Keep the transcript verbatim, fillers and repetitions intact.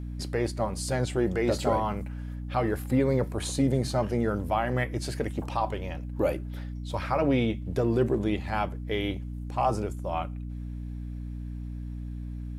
It's based on sensory, based right. on how you're feeling or perceiving something, your environment. It's just going to keep popping in. Right. So how do we deliberately have a positive thought